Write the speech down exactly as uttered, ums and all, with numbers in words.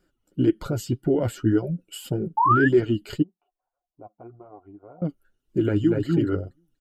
Les principaux affluents sont l'Ellery Creek, la Palmer River et la Hugh River.